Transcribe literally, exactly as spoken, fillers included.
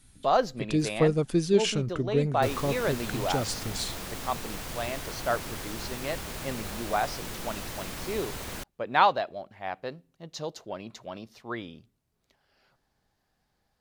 Buzz minivan it is for the physician to bring the culprit to justice. The company planned to start producing it in the U S in twenty twenty-two, but now that won't happen until twenty twenty-three.